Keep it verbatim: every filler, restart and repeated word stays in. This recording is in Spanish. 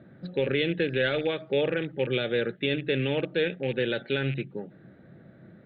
Las corrientes de agua corren por la vertiente norte o del Atlántico.